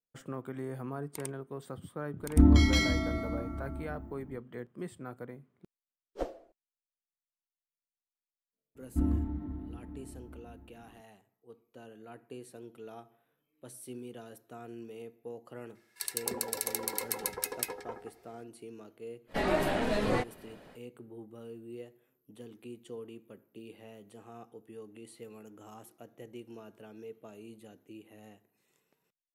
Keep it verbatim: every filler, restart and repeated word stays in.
प्रश्नों के लिए हमारे चैनल को सब्सक्राइब करें और बेल आइकन दबाएं ताकि आप कोई भी अपडेट मिस ना करें। प्रश्न, लाठी श्रृंखला क्या है? उत्तर, लाठी श्रृंखला पश्चिमी राजस्थान में पोखरण से मोहनगढ़ तक पाकिस्तान सीमा के स्थित एक भूभागीय जल की चौड़ी पट्टी है जहां उपयोगी सेवण घास अत्यधिक मात्रा में पाई जाती है।